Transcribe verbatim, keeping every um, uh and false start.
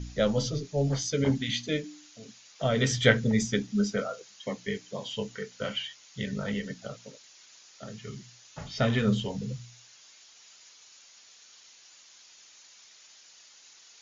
Yani masa olması sebebi de işte aile sıcaklığını hissettirmesi herhalde. Mutfakta yapılan sohbetler, yenilen yemekler falan. Bence öyle. Sence nasıl olmalı?